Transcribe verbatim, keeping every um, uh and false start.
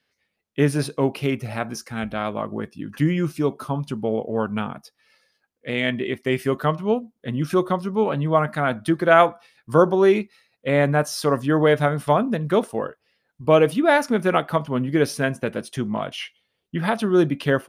Is this okay to have this kind of dialogue with you? Do you feel comfortable or not? And if they feel comfortable and you feel comfortable and you want to kind of duke it out verbally, and that's sort of your way of having fun, then go for it. But if you ask them if they're not comfortable and you get a sense that that's too much, you have to really be careful